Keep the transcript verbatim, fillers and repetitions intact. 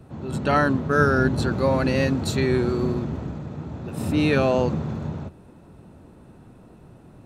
Those darn birds are going into the field